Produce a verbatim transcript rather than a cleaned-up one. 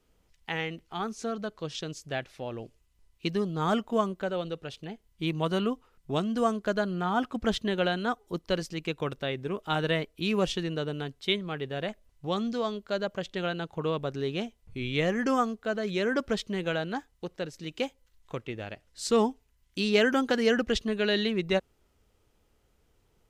and answer the questions that follow. ಇದು ನಾಲ್ಕು ಅಂಕದ ಒಂದು ಪ್ರಶ್ನೆ. ಈ ಮೊದಲು ಒಂದು ಅಂಕದ ನಾಲ್ಕು ಪ್ರಶ್ನೆಗಳನ್ನು ಉತ್ತರಿಸಲಿಕ್ಕೆ ಕೊಡ್ತಾ ಇದ್ರು, ಆದರೆ ಈ ವರ್ಷದಿಂದ ಅದನ್ನು ಚೇಂಜ್ ಮಾಡಿದ್ದಾರೆ. ಒಂದು ಅಂಕದ ಪ್ರಶ್ನೆಗಳನ್ನು ಕೊಡುವ ಬದಲಿಗೆ ಎರಡು ಅಂಕದ ಎರಡು ಪ್ರಶ್ನೆಗಳನ್ನು ಉತ್ತರಿಸಲಿಕ್ಕೆ ಕೊಟ್ಟಿದ್ದಾರೆ. ಸೊ ಈ ಎರಡು ಅಂಕದ ಎರಡು ಪ್ರಶ್ನೆಗಳಲ್ಲಿ ವಿದ್ಯಾರ್ಥಿ